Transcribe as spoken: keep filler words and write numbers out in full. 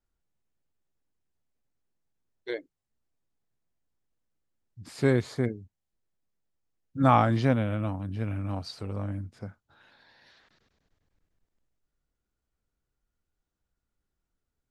Sì, sì, sì. No, in genere no, in genere no, assolutamente.